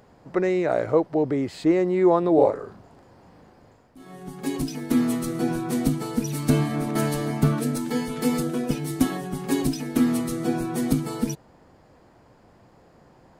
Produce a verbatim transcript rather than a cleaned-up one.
Company, I hope we'll be seeing you on the water.